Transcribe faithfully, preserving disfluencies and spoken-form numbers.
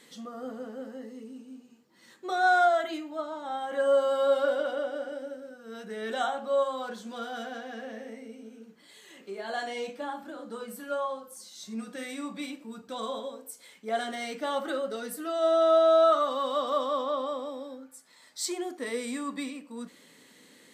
Măi, mărioară de la Gorj, măi, ia la nei ca vreo doi zloți și nu te iubi cu toți, ia la nei ca vreo doi zloți și nu te iubi cu